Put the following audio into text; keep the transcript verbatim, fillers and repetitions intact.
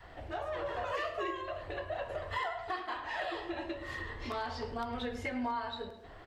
Машет, нам уже все машет.